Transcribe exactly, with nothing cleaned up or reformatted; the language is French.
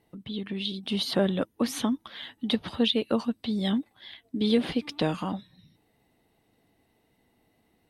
Biologie du sol au sein du projet européen Biovector.